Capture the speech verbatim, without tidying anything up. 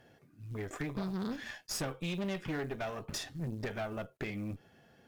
We have free will. Mm-hmm. So even if you're a developed, developing